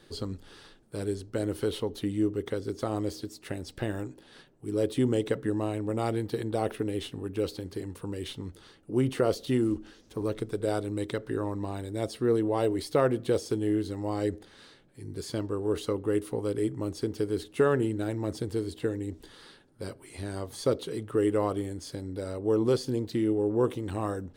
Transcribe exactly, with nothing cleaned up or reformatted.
that is beneficial to you because it's honest, it's transparent. We let you make up your mind. We're not into indoctrination. We're just into information. We trust you to look at the data and make up your own mind. And that's really why we started Just the News and why in December we're so grateful that eight months into this journey, nine months into this journey, that we have such a great audience. And uh, we're listening to you. We're working hard